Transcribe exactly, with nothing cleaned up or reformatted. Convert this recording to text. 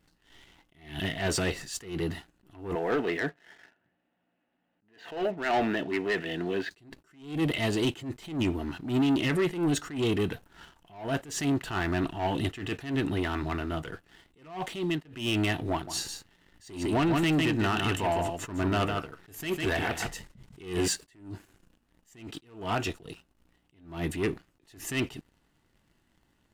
And as I stated a little earlier, this whole realm that we live in was created as a continuum, meaning everything was created all at the same time and all interdependently on one another. It all came into being at once. See, See one, one thing did not evolve, evolve from, from another. another. To think, think that, that is to think illogically, in my view. To think